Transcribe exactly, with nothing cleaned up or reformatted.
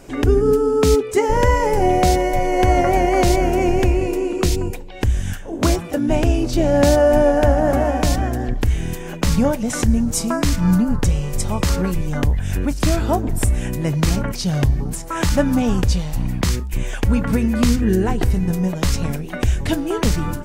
Today, with the Major, you're listening to New Day Talk Radio with your host, Lynette Jones, the Major. We bring you life in the military, community,